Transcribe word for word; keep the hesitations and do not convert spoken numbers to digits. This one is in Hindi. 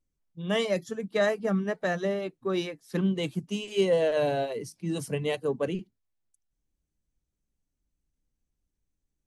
नहीं, एक्चुअली क्या है कि हमने पहले कोई एक फिल्म देखी थी स्किज़ोफ्रेनिया के ऊपर ही।